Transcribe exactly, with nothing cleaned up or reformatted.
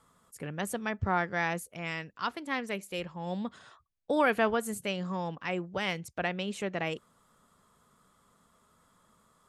It's going to mess up my progress. And oftentimes I stayed home, or if I wasn't staying home, I went, but I made sure that I